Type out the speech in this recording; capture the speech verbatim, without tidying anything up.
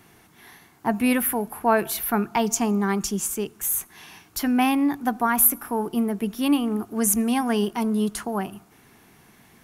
A beautiful quote from eighteen ninety-six. To men, the bicycle in the beginning was merely a new toy.